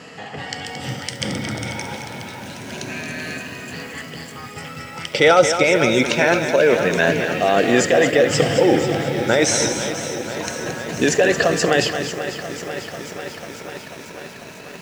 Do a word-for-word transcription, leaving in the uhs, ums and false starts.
Chaos Gaming, you can play with me, man. Uh, you just gotta get some. Oh, nice. You just gotta come to my.